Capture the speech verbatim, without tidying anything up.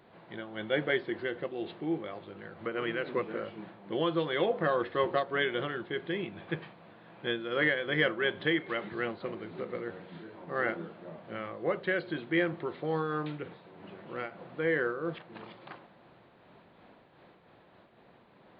You know, and they basically got a couple of little spool valves in there. But I mean, that's what the the ones on the old Power Stroke operated one hundred fifteen, and they got they had red tape wrapped around some of the stuff out there. All right, uh, what test is being performed right there?